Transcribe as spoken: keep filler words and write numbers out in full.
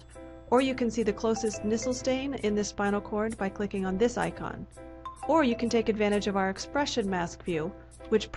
Or you can see the closest Nissl stain in this spinal cord by clicking on this icon. Or you can take advantage of our expression mask view, which